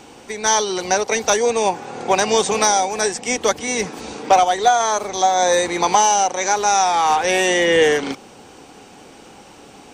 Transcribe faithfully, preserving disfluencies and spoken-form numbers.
Final, el mero treinta y uno, ponemos una, una disquito aquí para bailar. La, eh, mi mamá regala... Eh,